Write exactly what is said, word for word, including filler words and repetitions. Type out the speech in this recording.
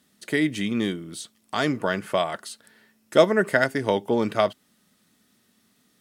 K G News. I'm Brent Fox. Governor Kathy Hochul and top